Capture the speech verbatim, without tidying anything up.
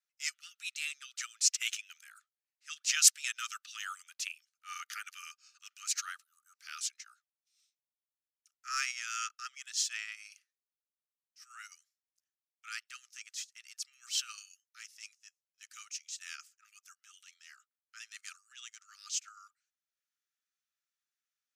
It won't be Daniel Jones taking him there. He'll just be another player on the team, uh, kind of a, a bus driver or passenger. I, uh, I'm gonna say Drew, but I don't think it's, it, it's more so, I think that the coaching staff and what they're building there, I think they've got a really good roster.